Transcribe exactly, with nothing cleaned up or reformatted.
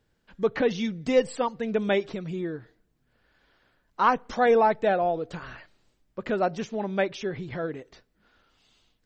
because you did something to make Him hear. I pray like that all the time because I just want to make sure He heard it.